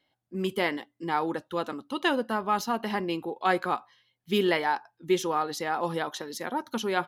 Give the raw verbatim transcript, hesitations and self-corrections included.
miten nämä uudet tuotannot toteutetaan, vaan saa tehdä niin kuin aika villejä visuaalisia ohjauksellisia ratkaisuja,